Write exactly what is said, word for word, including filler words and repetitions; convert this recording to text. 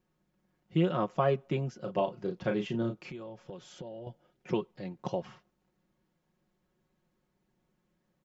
Here are five things about the traditional cure for sore throat and cough.